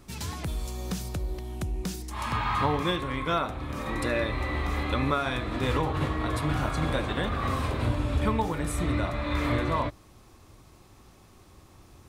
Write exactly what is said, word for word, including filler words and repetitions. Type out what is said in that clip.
어, 오늘 저희가 이제 연말 무대로 아침부터 아침까지를 편곡을 했습니다. 그래서